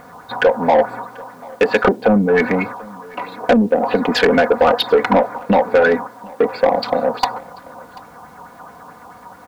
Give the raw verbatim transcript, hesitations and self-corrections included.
It's got Moth. It's a QuickTime movie, only about seventy-three megabytes big, not, not very big file size.